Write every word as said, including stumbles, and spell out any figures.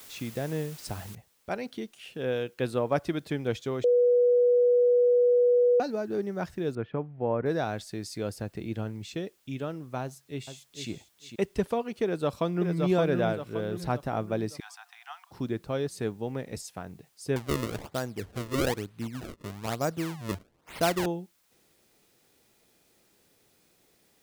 چیدن صحنه. برای اینکه یک قضاوتی بتونیم داشته باشیم باید ببینیم وقتی رضا شاه وارد عرصه سیاست ایران میشه ایران وضعش چیه. اتفاقی که رضاخان رو میاره در سطح اول سیاست ایران کودتای سوم اسفنده. سوم اسفند هزار و دویست و نود و نه.